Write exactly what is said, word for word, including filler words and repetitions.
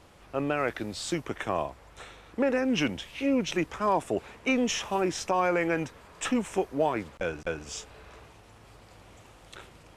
American supercar. Mid-engined, hugely powerful, inch-high styling and two-foot wide.